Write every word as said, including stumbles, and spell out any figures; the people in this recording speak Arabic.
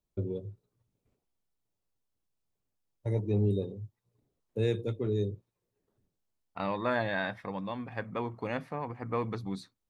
حلوة. حاجات جميلة يعني. ايه بتاكل ايه؟ انا والله يعني في رمضان بحب قوي الكنافه وبحب قوي البسبوسه.